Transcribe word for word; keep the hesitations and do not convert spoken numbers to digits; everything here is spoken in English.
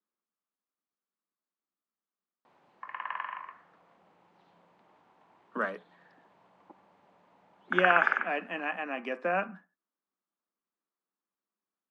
Right. Yeah, I, and I and I get that.